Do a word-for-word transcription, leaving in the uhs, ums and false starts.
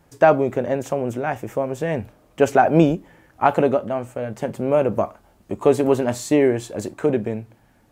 Stab wound can end someone's life, you feel what I'm saying? Just like me, I could have got done for an attempted murder, but because it wasn't as serious as it could have been,